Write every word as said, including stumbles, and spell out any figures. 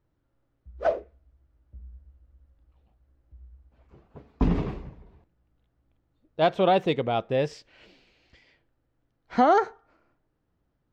That's what I think about this. Huh?